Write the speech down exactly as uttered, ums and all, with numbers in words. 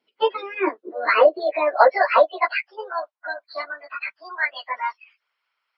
이때는 뭐 아이디가, 어제 아이디가 바뀌는 거, 그 기아번도 다 바뀌는 거에 대해서는